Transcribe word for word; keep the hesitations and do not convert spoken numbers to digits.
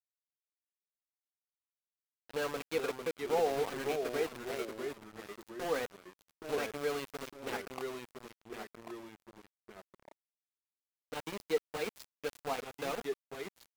And then I'm going to give it a roll underneath the razor blade for it, and I can really, really, I can really, really, I can really, really snap it off. Now these get placed just like so. Get placed